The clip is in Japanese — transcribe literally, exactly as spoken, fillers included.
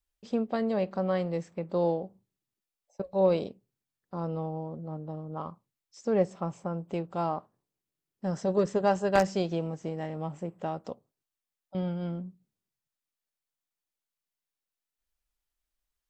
頻繁には行かないんですけど、すごい、あの、なんだろうな、ストレス発散っていうか、なんかすごい清々しい気持ちになります、行った後。うんうん。